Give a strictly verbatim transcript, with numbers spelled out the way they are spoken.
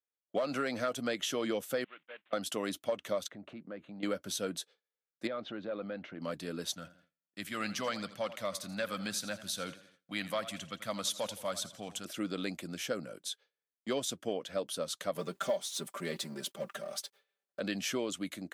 Wondering how to make sure your favorite Bedtime Stories podcast can keep making new episodes? The answer is elementary, my dear listener. If you're enjoying the podcast and never miss an episode, we invite you to become a Spotify supporter through the link in the show notes. Your support helps us cover the costs of creating this podcast and ensures we can